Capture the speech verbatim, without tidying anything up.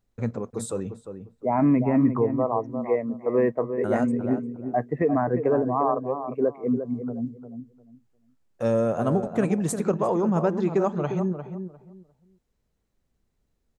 انت بالقصه دي. يا عم جامد والله العظيم جامد. طب طب انا يعني هسألك. اتفق مع الرجاله اللي معاها عربيات تيجي لك امتى مثلا؟ آه انا ممكن اجيب الاستيكر بقى ويومها بدري كده واحنا رايحين